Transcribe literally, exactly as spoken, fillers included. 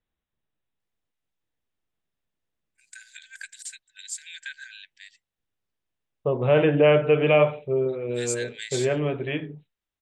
خلي بالك انت خسرت الاسئله المتعه اللي في بالي. طب هل اللاعب ده بيلعب في اسال في ماشي. ريال مدريد؟